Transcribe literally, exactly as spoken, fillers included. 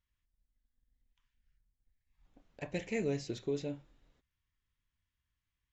E perché questo, scusa?